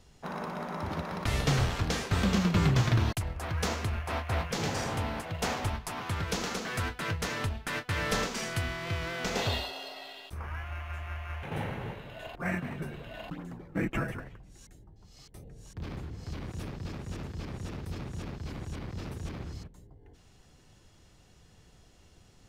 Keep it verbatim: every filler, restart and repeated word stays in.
Matrix.